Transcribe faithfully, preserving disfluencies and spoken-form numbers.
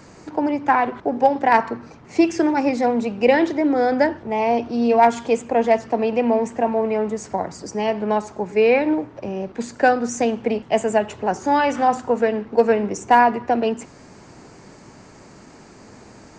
comunitário, o Bom Prato, fixo numa região de grande demanda, né? E eu acho que esse projeto também demonstra uma união de esforços, né? Do nosso governo, é, buscando sempre essas articulações, nosso governo, governo do estado e também